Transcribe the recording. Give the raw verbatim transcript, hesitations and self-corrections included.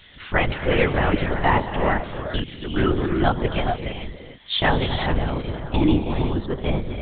Frantically around her fast door, beats the roof and up against it, shouting to know anyone was within.